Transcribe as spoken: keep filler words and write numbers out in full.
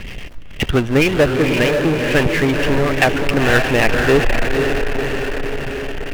It was named after the nineteenth century female African-American activist